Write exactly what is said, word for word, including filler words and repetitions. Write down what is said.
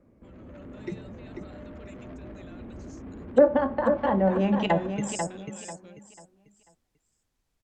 No, bien que bien que